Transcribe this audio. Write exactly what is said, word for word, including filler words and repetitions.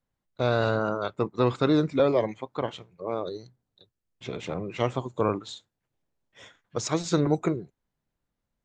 آه طب طب اختاري انت الاول على ما افكر، عشان اه ايه، مش, مش, مش عارف اخد قرار لسه. بس حاسس ان ممكن.